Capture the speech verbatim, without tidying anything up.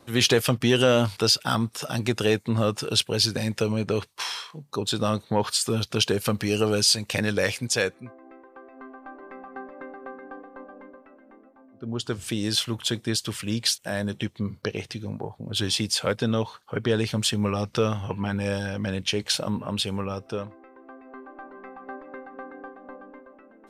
Wie Stefan Pierer das Amt angetreten hat als Präsident, habe ich gedacht, pff, Gott sei Dank macht es der, der Stefan Pierer, weil es sind keine leichten Zeiten. Du musst für jedes Flugzeug, das du fliegst, eine Typenberechtigung machen. Also ich sitze heute noch halbjährlich am Simulator, habe meine, meine Checks am, am Simulator.